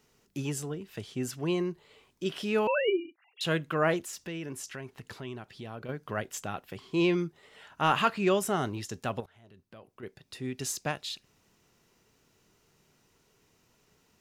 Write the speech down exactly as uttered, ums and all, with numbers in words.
easily for his win. Ikio showed great speed and strength to clean up Hiago. Great start for him. Uh, Hakuyozan used a double-handed belt grip to dispatch